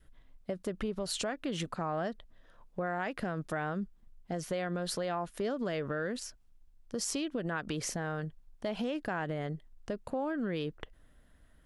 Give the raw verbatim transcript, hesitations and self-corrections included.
If the people struck, as you call it, where I come from, as they are mostly all field laborers, the seed would not be sown, the hay got in, the corn reaped.